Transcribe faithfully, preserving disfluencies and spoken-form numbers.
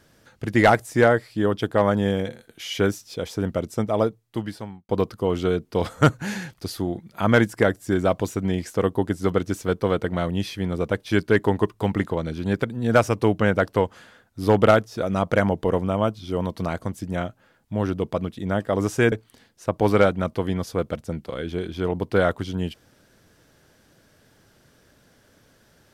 Pri tých akciách je očakávanie šesť až sedem percent, ale tu by som podotkol, že to, to sú americké akcie za posledných sto rokov, keď si zoberiete svetové, tak majú nižší výnos a tak, čiže to je komplikované, že nedá sa to úplne takto zobrať a napriamo porovnávať, že ono to na konci dňa môže dopadnúť inak, ale zase sa pozerať na to výnosové percento, že, že, lebo to je akože niečo.